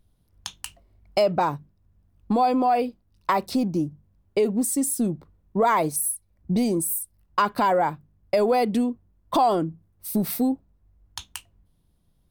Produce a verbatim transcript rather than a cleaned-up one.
eba, moi moi, akidi, egusi soup, rice, beans, akara, ewedu, corn, fufu.